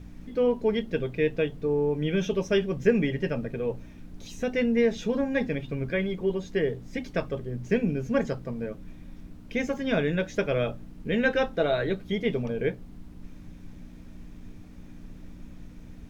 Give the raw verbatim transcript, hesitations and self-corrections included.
と小切手と携帯と身分証と財布を全部入れてたんだけど、喫茶店で商談相手の人迎えに行こうとして席立った時に全部盗まれちゃったんだよ。警察には連絡したから、連絡あったらよく聞いていてもらえる？